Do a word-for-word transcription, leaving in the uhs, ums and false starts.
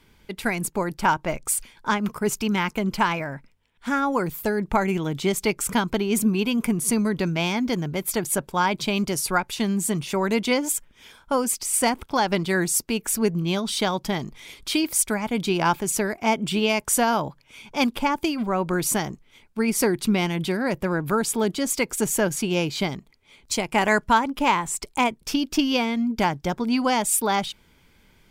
Transport Topics. I'm Christy McIntyre. How are third-party logistics companies meeting consumer demand in the midst of supply chain disruptions and shortages? Host Seth Clevenger speaks with Neil Shelton, Chief Strategy Officer at G X O, and Kathy Roberson, Research Manager at the Reverse Logistics Association. Check out our podcast at ttn.ws slash